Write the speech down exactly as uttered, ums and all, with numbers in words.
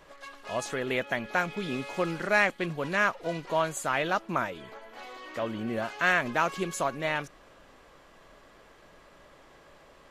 ออสเตรเลียแต่งตั้งผู้หญิงคนแรกเป็นหัวหน้าองค์กรสายลับใหม่เกาหลีเหนืออ้างดาวเทียมสอดแนม